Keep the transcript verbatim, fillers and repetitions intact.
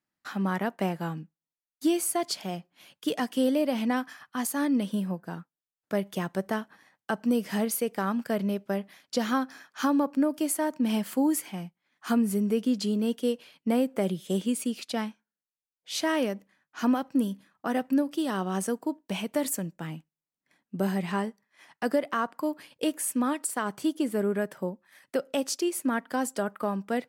हमारा पैगाम। ये सच है कि अकेले रहना आसान नहीं होगा, पर क्या पता अपने घर से काम करने पर, जहाँ हम अपनों के साथ महफूज हैं, हम जिंदगी जीने के नए तरीके ही सीख जाएं। शायद हम अपनी और अपनों की आवाज़ों को बेहतर सुन पाएं। बहरहाल, अगर आपको एक स्मार्ट साथी की ज़रूरत हो तो H T smart cast dot com पर